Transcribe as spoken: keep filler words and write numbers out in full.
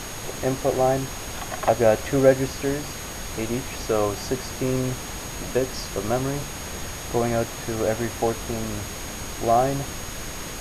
input line. I've got two registers, eight each, so sixteen bits of memory going out to every fourteen line.